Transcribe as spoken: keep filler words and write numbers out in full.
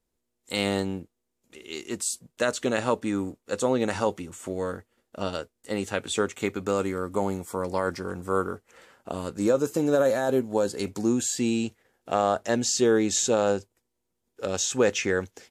and it's that's going to help you. That's only going to help you for uh, any type of surge capability or going for a larger inverter. Uh, the other thing that I added was a Blue Sea uh, M series uh, uh, switch here.